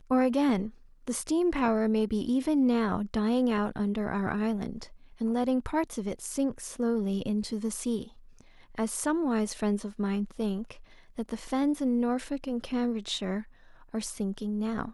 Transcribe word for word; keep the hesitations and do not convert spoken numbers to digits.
Or again, the steam power may be even now dying out under our island and letting parts of it sink slowly into the sea, as some wise friends of mine think that the fens in Norfolk and Cambridgeshire are sinking now.